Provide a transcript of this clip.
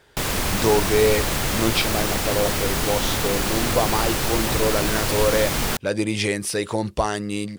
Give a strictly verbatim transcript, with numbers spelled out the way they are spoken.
dove non c'è mai una parola fuori posto, non va mai contro l'allenatore, la dirigenza, i compagni,